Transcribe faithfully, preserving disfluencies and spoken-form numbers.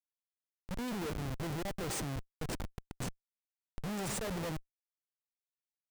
immediately his leprosy. Jesus said to them,